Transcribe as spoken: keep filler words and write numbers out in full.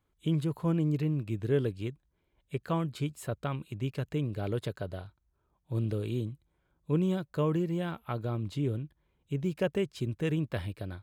ᱤᱧ ᱡᱚᱠᱷᱚᱱ ᱤᱧᱨᱮᱱ ᱜᱤᱫᱽᱨᱟᱹ ᱞᱟᱹᱜᱤᱫ ᱮᱠᱟᱣᱩᱱᱴ ᱡᱷᱤᱡ ᱥᱟᱛᱟᱢ ᱤᱫᱤ ᱠᱟᱛᱮᱧ ᱜᱟᱞᱚᱪ ᱟᱠᱟᱫᱟ ᱩᱱᱫᱚ ᱤᱧ ᱩᱱᱤᱭᱟᱜ ᱠᱟᱹᱣᱰᱤ ᱨᱮᱭᱟᱜ ᱟᱜᱟᱢ ᱡᱤᱭᱚᱱ ᱤᱫᱤ ᱠᱟᱛᱮ ᱪᱤᱱᱛᱟᱹ ᱨᱮᱧ ᱛᱟᱦᱮᱸ ᱠᱟᱱᱟ ᱾